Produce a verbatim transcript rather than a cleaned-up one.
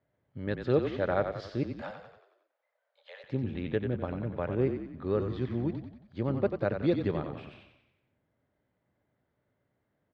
مےٚ ژٲپ شرارتہٕ سۭتۍ دَب ییٚلہِ تِم لیڈر مےٚ وننہٕ ورٲے غٲر حٲضِر روٗدۍ یِمن بہٕ تربیت دِوان اوسُس۔